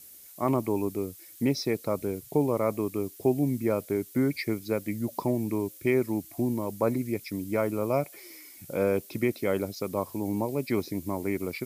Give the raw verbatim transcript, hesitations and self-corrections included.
Anadolu'du, Meseta'dı, Colorado'du, Kolumbiya'dı, Böyük Hövzədi, Yukondu, Peru, Puna, Boliviya kimi yaylalar, e, Tibet yaylası daxil olmaqla geosinknalda yerləşir.